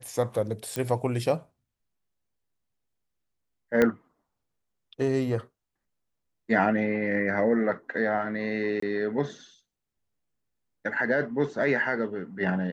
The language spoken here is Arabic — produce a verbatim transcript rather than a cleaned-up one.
الثابتة اللي بتصرفها كل شهر. حلو. ايه هي؟ يعني هقول لك يعني بص، الحاجات، بص اي حاجه ب... يعني